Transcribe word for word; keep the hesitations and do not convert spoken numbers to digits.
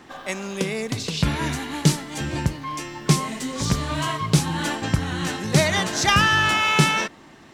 and let it shine.